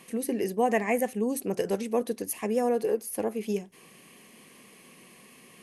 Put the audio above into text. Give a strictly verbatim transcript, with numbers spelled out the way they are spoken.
فلوس الاسبوع ده، انا عايزه فلوس ما تقدريش برضو تسحبيها ولا تقدري تتصرفي فيها.